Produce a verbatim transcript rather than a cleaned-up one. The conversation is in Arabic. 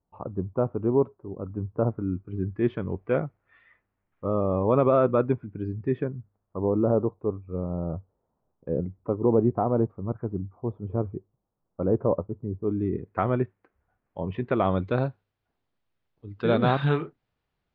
قدمتها في الريبورت وقدمتها في البرزنتيشن وبتاع. ف... وانا بقى بقدم في البرزنتيشن، فبقول لها يا دكتور آه، التجربه دي اتعملت في مركز البحوث مش عارف ايه. فلقيتها وقفتني بتقول لي اتعملت، هو مش انت اللي عملتها؟ قلت يا لها نعم. نهار